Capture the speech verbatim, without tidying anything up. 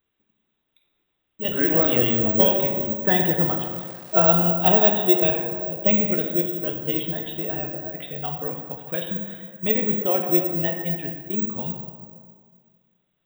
Yes, we can hear you. Okay, thank you so much. Um, I have actually, uh, thank you for the swift presentation. Actually, I have actually a number of, of questions. Maybe we start with net interest income.